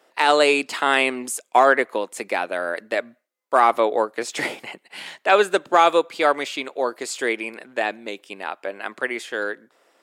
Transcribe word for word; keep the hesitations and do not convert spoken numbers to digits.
L A Times article together that Bravo orchestrated. That was the Bravo P R machine orchestrating them making up. And I'm pretty sure